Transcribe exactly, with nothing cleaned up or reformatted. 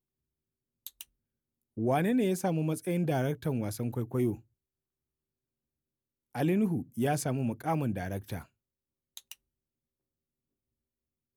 Wane ne ya samu matsayin daraktan wasan kwaikwayo? Ali Nuhu ya samu muƙamin darakta.